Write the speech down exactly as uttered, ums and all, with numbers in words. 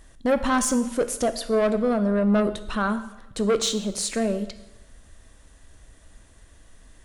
No passing footsteps were audible on the remote path to which she had strayed.